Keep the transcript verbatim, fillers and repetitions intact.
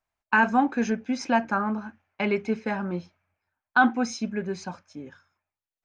Avant que je pusse l'atteindre, elle était fermée, impossible de sortir.